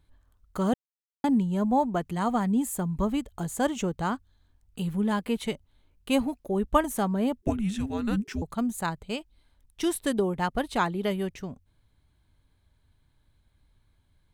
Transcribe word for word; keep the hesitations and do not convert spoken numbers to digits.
કરના નિયમો બદલાવાની સંભવિત અસર જોતાં, એવું લાગે છે કે હું કોઈ પણ સમયે પડી જવાના જોખમ સાથે ચુસ્ત દોરડા પર ચાલી રહ્યો છું.